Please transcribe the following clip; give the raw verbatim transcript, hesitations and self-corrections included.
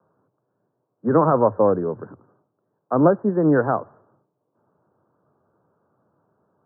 You don't have authority over him unless he's in your house.